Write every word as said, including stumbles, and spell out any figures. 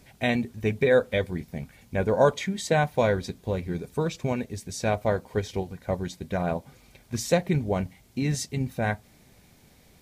and they bear everything. Now there are two sapphires at play here. The first one is the sapphire crystal that covers the dial. The second one is in fact